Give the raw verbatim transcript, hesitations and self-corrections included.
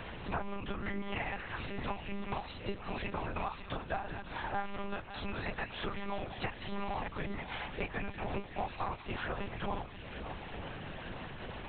un monde de lumière, c'est sans immensité plongée dans le noir total, un monde qui nous est absolument, quasiment inconnu, et que nous pourrons enfin effleurer tout.